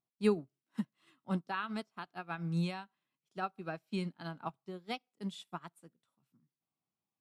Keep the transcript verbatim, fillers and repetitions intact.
Jo. Und damit hat er bei mir, ich glaube wie bei vielen anderen, auch direkt ins Schwarze getroffen.